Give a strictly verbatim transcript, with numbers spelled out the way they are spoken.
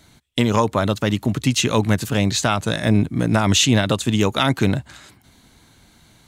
in Europa en dat wij die competitie ook met de Verenigde Staten en met name China, dat we die ook aankunnen.